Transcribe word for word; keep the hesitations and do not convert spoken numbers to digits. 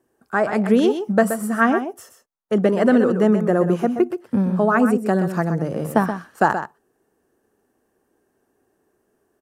I agree بس ساعات البني ادم اللي قدامك ده لو بيحبك هو عايز يتكلم في حاجه مضايقاه صح ف